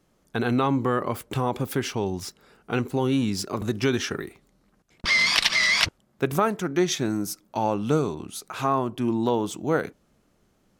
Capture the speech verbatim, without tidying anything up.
and a number of top officials and employees of the judiciary. The divine traditions are laws. How do laws work?